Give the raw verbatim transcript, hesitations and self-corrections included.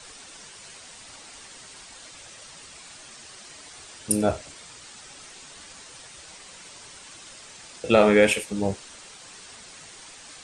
لا. لا، ما جاش في الموضوع.